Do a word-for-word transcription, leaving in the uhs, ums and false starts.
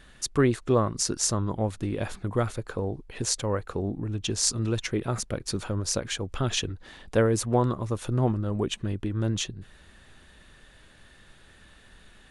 Let's brief glance at some of the ethnographical, historical, religious and literary aspects of homosexual passion. There is one other phenomenon which may be mentioned.